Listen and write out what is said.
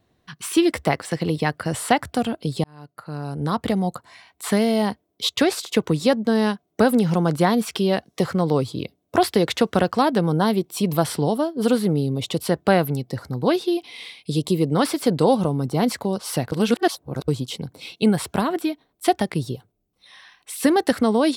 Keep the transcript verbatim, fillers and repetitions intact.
Civic Tech взагалі як сектор, як е, напрямок це щось, що поєднує певні громадянські технології. Просто якщо перекладемо навіть ці два слова, зрозуміємо, що це певні технології, які відносяться до громадянського сектору. Логічно. І насправді це так і є. З цими технологіями